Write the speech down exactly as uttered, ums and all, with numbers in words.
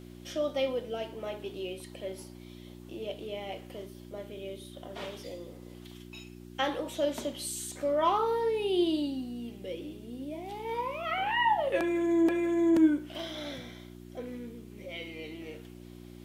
I'm sure they would like my videos because yeah, yeah, because my videos are amazing. And also subscribe. Yeah. Um,